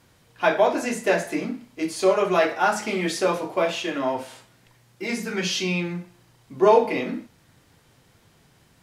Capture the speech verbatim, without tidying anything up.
Hypothesis testing, it's sort of like asking yourself a question of, is the machine broken?